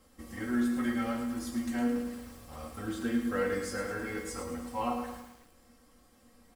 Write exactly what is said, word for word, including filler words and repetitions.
The theater is putting on this weekend, uh, Thursday, Friday, Saturday at seven o'clock.